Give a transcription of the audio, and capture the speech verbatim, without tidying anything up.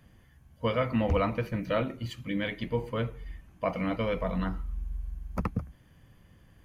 Juega como volante central y su primer equipo fue Patronato de Paraná.